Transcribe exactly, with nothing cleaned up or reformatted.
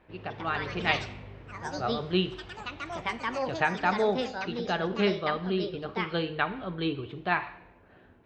cái cặp loa như thế này vào âm ly, trở sáng tám ô. Khi chúng ta đấu thêm vào âm ly thì nó không gây nóng âm ly của chúng ta.